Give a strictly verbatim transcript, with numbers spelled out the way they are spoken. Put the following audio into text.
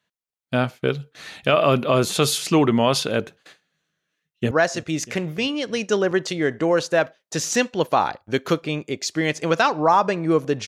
Ja, fedt. Ja, og, og så slog det mig også, at Yep. recipes conveniently delivered to your doorstep to simplify the cooking experience and without robbing you of the